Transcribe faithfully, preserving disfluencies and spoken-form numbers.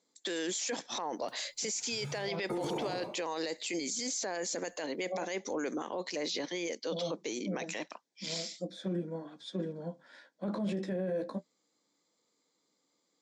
te surprendre. C'est ce qui est arrivé pour toi durant la Tunisie, ça, ça va t'arriver pareil pour le Maroc, l'Algérie et d'autres ouais, pays ouais, maghrébins. Ouais, absolument, absolument. Moi, quand j'étais... Quand